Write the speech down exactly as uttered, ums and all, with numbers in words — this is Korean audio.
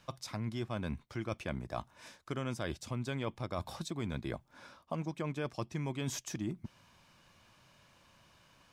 장기화는 불가피합니다. 그러는 사이 전쟁 여파가 커지고 있는데요. 한국 경제의 버팀목인 수출이